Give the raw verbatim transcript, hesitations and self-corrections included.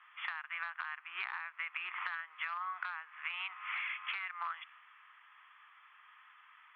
شرقی و غربی، اردبیل، زنجان، قزوین، کرمانشاه